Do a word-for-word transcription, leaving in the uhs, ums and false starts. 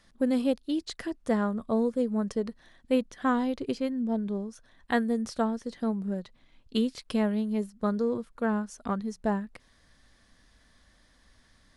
When they had each cut down all they wanted, they tied it in bundles and then started homeward, each carrying his bundle of grass on his back.